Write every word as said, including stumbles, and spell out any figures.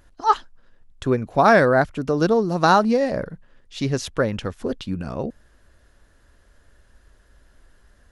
"Ah, to inquire after the little La Valliere. She has sprained her foot, you know."